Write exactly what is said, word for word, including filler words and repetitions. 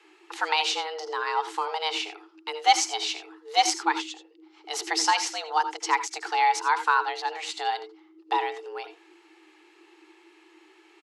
Affirmation and denial form an issue, and this issue, this question, is precisely what the text declares our fathers understood better than we.